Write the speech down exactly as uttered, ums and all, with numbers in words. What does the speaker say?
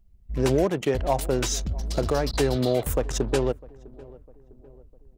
The Waterjet offers a great deal more flexibility.